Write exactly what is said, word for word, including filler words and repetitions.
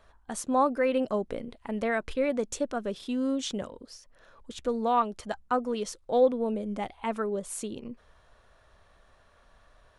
A small grating opened, and there appeared the tip of a huge nose, which belonged to the ugliest old woman that ever was seen.